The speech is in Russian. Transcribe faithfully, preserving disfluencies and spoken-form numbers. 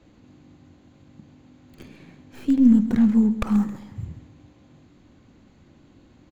фильмы про вулканы.